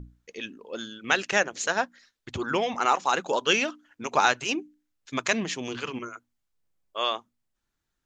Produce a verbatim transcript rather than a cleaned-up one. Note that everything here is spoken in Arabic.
ال- الملكه نفسها بتقول لهم انا ارفع عليكم قضيه انكم قاعدين في مكان مش من غير ما. اه.